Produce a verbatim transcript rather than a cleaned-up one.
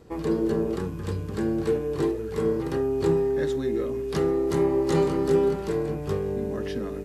As we go, marching on.